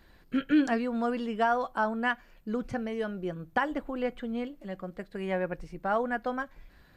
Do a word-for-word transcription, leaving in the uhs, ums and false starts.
había un móvil ligado a una lucha medioambiental de Julia Chuñil, en el contexto que ella había participado en una toma.